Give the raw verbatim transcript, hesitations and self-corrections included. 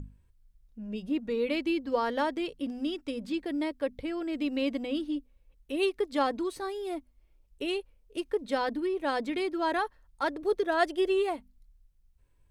मिगी बेह्ड़े दी दोआला दे इन्नी तेजी कन्नै कट्ठे होने दी मेद नेईं ही! एह् इक जादू साहीं ऐ! एह् इक जादूई राजड़े द्वारा अद्भुत राजगीरी ऐ!